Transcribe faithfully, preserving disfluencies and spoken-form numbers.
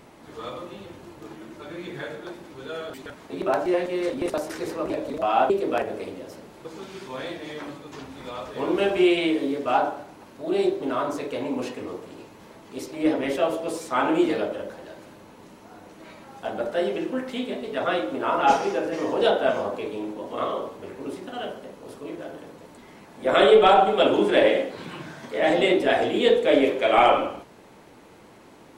ये बात यह है कि ये बात के बारे में कही जा सकती, उनमें भी ये बात पूरे इत्मीनान से कहनी मुश्किल होती है, इसलिए हमेशा उसको सानवी जगह पे रखा जाता है। अलबत्ता ये बिल्कुल ठीक है कि जहाँ इत्मीनान आखिरी दर्जे में हो जाता है मुहक्किकीन को, वहाँ बिल्कुल उसी तरह रखते हैं, उसको भी ध्यान रखते हैं। यहाँ ये बात भी मलहूज रहे कि अहले जाहिलियत का ये कलाम